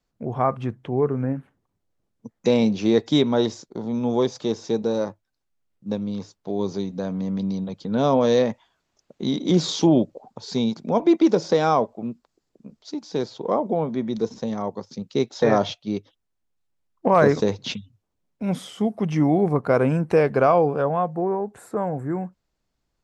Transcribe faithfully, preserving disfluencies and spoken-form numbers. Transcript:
O rabo de touro, né? Entendi aqui, mas eu não vou esquecer da, da minha esposa e da minha menina aqui, não. É, e, e suco, assim, uma bebida sem álcool, não precisa ser suco, alguma bebida sem álcool, assim, o que que você É. acha que, que é Olha, certinho? um suco de uva, cara, integral é uma boa opção, viu?